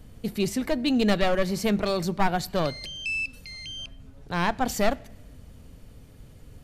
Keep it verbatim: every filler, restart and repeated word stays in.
Difícil que et vinguin a veure si sempre els ho pagues tot. Ah, per cert,